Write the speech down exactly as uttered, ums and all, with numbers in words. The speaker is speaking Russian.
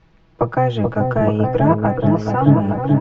покажи какая игра одна самая